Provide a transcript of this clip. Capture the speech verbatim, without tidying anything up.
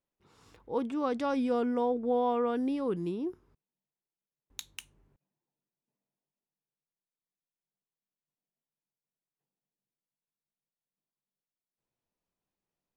Ojú ọjọ́ yọ lọ wọọrọ ní òní.